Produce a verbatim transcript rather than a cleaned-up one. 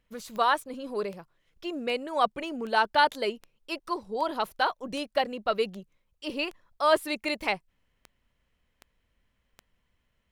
ਵਿਸ਼ਵਾਸ ਨਹੀਂ ਹੋ ਰਿਹਾ ਕੀ ਮੈਨੂੰ ਆਪਣੀ ਮੁਲਾਕਾਤ ਲਈ ਇੱਕ ਹੋਰ ਹਫ਼ਤਾ ਉਡੀਕ ਕਰਨੀ ਪਵੇਗੀ। ਇਹ ਅਸਵੀਕ੍ਰਿਤ ਹੈ।